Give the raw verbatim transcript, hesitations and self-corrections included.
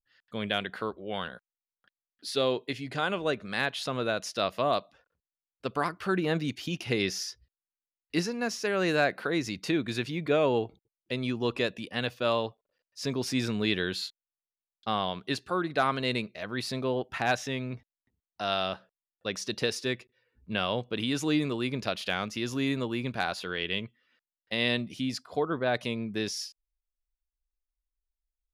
going down to Kurt Warner. So if you kind of like match some of that stuff up, the Brock Purdy M V P case isn't necessarily that crazy too. Because if you go and you look at the N F L single season leaders, um, is Purdy dominating every single passing uh like statistic? No, but he is leading the league in touchdowns. He is leading the league in passer rating, and he's quarterbacking this